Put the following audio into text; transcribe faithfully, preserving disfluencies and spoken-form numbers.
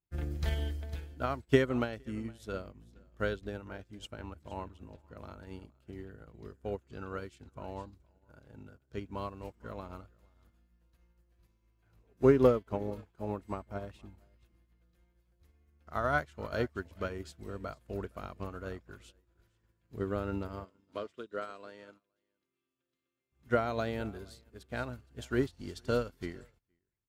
I'm Kevin Matthews, um, president of Matthews Family Farms in North Carolina, Incorporated here. Uh, we're a fourth generation farm uh, in the Piedmont of North Carolina. We love corn. Corn's my passion. Our actual acreage base, we're about forty-five hundred acres. We're running uh, mostly dry land. Dry land is, is kind of, it's risky, it's tough here.